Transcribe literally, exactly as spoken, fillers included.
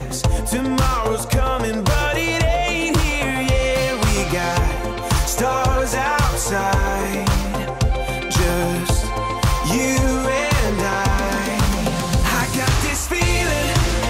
Tomorrow's coming, but it ain't here yet. We got stars outside, just you and I. I got this feeling